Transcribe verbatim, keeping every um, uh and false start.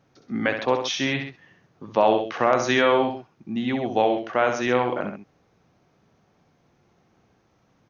Metocci, Valprazio, Neo Valprazio, and